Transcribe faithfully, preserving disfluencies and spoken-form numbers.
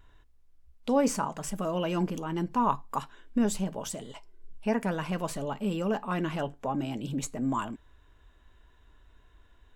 Toisaalta se voi olla jonkinlainen taakka myös hevoselle. Herkällä hevosella ei ole aina helppoa meidän ihmisten maailma.